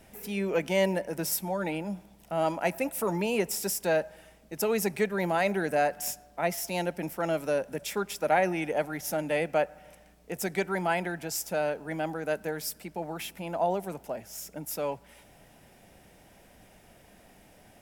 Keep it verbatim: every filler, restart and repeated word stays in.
With you again this morning. Um, I think for me, it's just a, it's always a good reminder that I stand up in front of the, the church that I lead every Sunday, but it's a good reminder just to remember that there's people worshiping all over the place. And so